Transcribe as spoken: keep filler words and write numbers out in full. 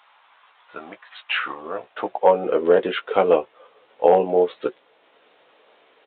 The mixture took on a reddish color, almost a